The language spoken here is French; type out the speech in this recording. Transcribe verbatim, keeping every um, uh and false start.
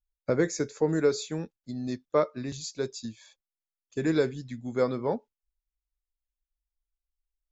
Avec cette formulation, il n'est pas législatif. Quel est l'avis du Gouvernement ?